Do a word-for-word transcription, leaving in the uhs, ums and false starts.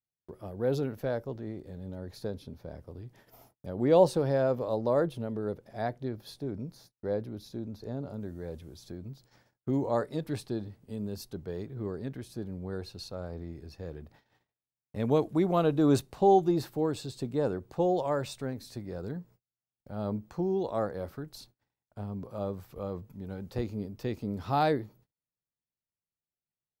uh, resident faculty and in our extension faculty. Uh, we also have a large number of active students, graduate students and undergraduate students, who are interested in this debate, who are interested in where society is headed. And what we want to do is pull these forces together, pull our strengths together, um, pool our efforts um, of, of, you know, taking, taking high